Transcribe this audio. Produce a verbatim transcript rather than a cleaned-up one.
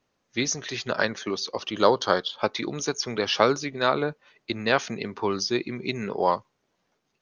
Wesentlichen Einfluss auf die Lautheit hat die Umsetzung der Schallsignale in Nervenimpulse im Innenohr.